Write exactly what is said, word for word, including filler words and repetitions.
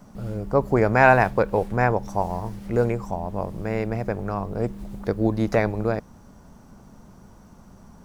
เออก็คุยกับแม่แล้วแหละเปิดอกแม่บอกขอเรื่องนี้ขอบอกไม่ไม่ให้ไปเมืองนอกเอ้ยแต่กูดีใจกับมึงด้วย